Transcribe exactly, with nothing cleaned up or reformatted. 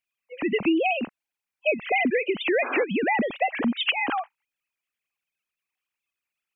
fifty-eight. It's Cedric, it's Director of Humanist Veterans Channel.